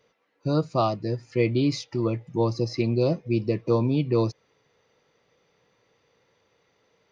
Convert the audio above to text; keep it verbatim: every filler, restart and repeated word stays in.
Her father, Freddie Stewart, was a singer with the Tommy Dorsey Band.